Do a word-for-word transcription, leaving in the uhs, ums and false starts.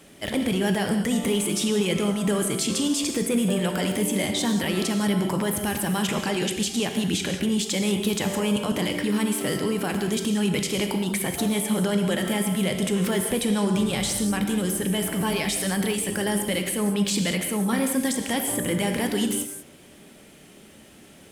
În perioada unu treizeci iulie două mii douăzeci și cinci, cetățenii din localitățile Șandra, Iecea Mare, Bucovăț, Parța, Maș, Localioș, Pișchia, Pibiș, Cărpiniș, Cenei, Checea, Foeni, Otelec, Iohannisfeld, Uivar, Dudești Noi, Bechere, Cumic, Satchinez, Hodoni, Bărăteaz, Bilet, Giulvăz, Peciu Nou, Diniaș, Sunt Martinul, Sârbesc, Variaș, Sân Andrei, Săcălaz, Berexău Mic și Berexău Mare sunt așteptați să predea gratuit